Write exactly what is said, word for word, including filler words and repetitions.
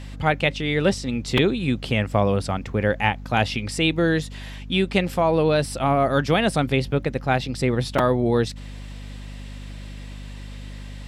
podcatcher you're listening to. You can follow us on Twitter at Clashing Sabers. You can follow us uh, or join us on Facebook at the Clashing Sabers Star Wars